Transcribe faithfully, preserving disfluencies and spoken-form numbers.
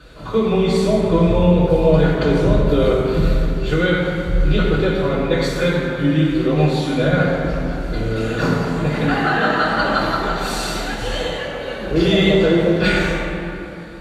Comment ils sont, comment, comment on les représente, euh, je vais lire peut-être un extrait du livre de Laurence Suner. Euh... oui,